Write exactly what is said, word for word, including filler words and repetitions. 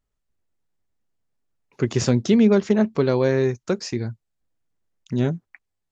Porque son químicos al final, pues la weá es tóxica. ¿Ya?